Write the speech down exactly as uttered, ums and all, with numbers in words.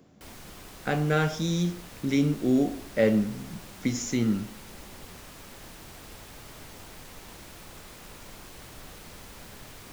Anahi Linwood and Vicie